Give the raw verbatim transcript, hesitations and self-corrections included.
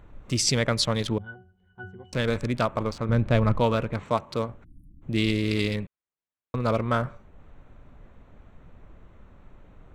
tantissime canzoni sue. Anzi, forse la mia preferita paradossalmente è una cover che ha fatto di Donna per me.